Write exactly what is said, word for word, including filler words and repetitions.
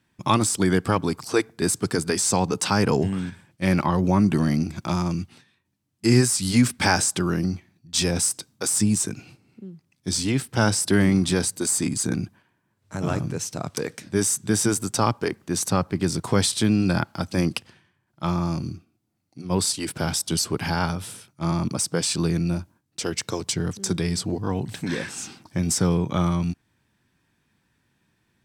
honestly, they probably clicked this because they saw the title mm. and are wondering, um, is youth pastoring just a season? Mm. Is youth pastoring just a season? I like um, this topic. This this is the topic. This topic is a question that I think um, most youth pastors would have, um, especially in the church culture of today's world. Yes. And so um,